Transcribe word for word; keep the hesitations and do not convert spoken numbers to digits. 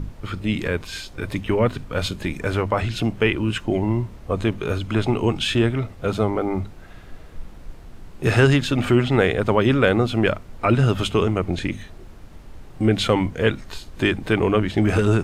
fordi at, at det gjorde det, altså det altså var bare helt som bagud i skolen, og det altså bliver sådan en ond cirkel. Altså man, jeg havde hele tiden følelsen af, at der var et eller andet, som jeg aldrig havde forstået i matematik, men som alt den, den undervisning vi havde